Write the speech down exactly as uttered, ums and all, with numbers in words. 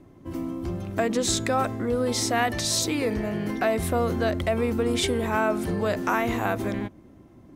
I just got really sad to see him, and I felt that everybody should have what I have. And